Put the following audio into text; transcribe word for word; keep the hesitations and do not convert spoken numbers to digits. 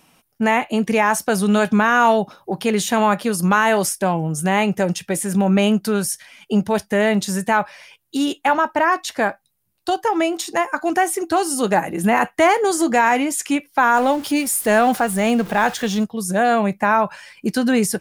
né, entre aspas, o normal, o que eles chamam aqui os milestones, né? Então, tipo, esses momentos importantes e tal. E é uma prática totalmente, né, acontece em todos os lugares, né? Até nos lugares que falam que estão fazendo práticas de inclusão e tal, e tudo isso.